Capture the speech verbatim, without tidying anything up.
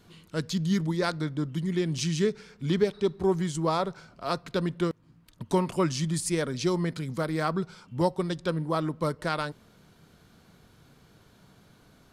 ci diir bu yàgg duñu leen juger liberté provisoire ak tamit contrôle judiciaire géométrique variable bokk na ci tamit wàllub kaaraange